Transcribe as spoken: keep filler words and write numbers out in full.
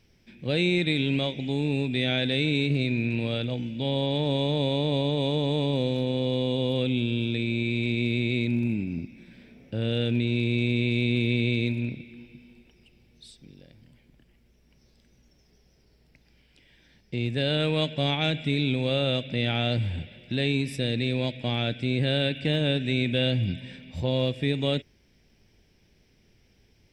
غير المغضوب عليهم ولا الضالين آمين. بسم الله إذا وقعت الواقعة ليس لوقعتها كاذبة خافضة